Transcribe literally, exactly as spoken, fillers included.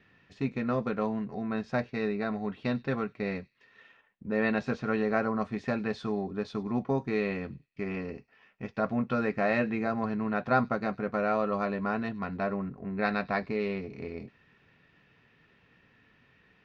sí que no, pero un, un mensaje, digamos, urgente porque deben hacérselo llegar a un oficial de su, de su grupo que, que está a punto de caer, digamos, en una trampa que han preparado los alemanes, mandar un, un gran ataque. eh,